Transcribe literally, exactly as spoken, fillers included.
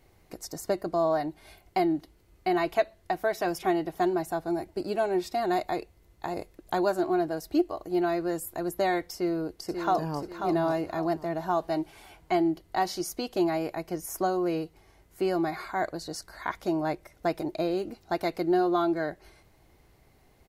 it's despicable. And, and, and I kept, at first I was trying to defend myself. I'm like, but you don't understand. I, I, I, I wasn't one of those people. You know, I was, I was there to, to, to help, to help. You know, I, I went there to help. And, and as she's speaking, I, I could slowly feel my heart was just cracking like, like an egg. Like I could no longer